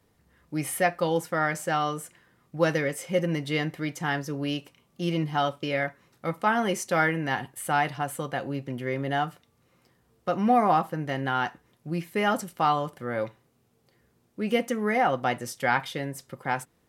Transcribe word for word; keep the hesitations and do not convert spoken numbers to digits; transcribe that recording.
We set goals for ourselves, whether it's hitting the gym three times a week, eating healthier, or finally starting that side hustle that we've been dreaming of. But more often than not, we fail to follow through. We get derailed by distractions, procrastination,